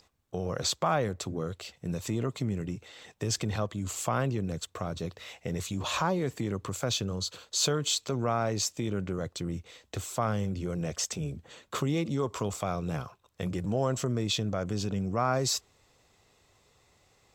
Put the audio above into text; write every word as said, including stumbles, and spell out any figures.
or aspire to work in the theater community, this can help you find your next project. And if you hire theater professionals, search the Rise Theater directory to find your next team. Create your profile now and get more information by visiting Rise